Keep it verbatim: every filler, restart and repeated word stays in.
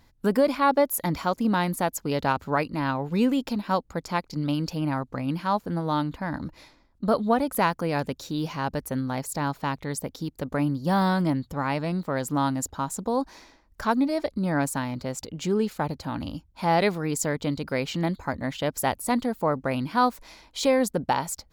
The good habits and healthy mindsets we adopt right now really can help protect and maintain our brain health in the long term. But what exactly are the key habits and lifestyle factors that keep the brain young and thriving for as long as possible? Cognitive neuroscientist Julie Frattoni, head of research integration and partnerships at Center for Brain Health, shares the best,